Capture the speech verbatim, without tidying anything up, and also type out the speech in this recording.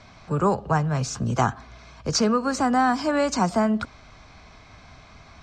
으로 완화했습니다. 재무부 산하 해외 자산